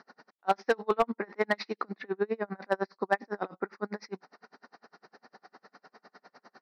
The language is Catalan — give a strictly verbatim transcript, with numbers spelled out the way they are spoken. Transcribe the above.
El seu volum pretén així contribuir a una redescoberta de la profunda simfònia.